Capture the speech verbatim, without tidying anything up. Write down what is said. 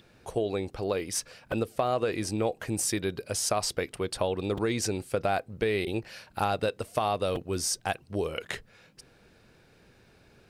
calling police, and the father is not considered a suspect, we're told, and the reason for that being uh, that the father was at work.